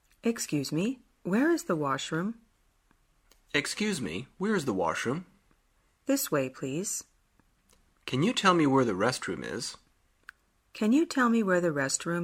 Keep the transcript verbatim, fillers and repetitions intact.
Excuse me, where is the washroom? Excuse me, where is the washroom? This way, please. Can you tell me where the restroom is? Can you tell me where the restroom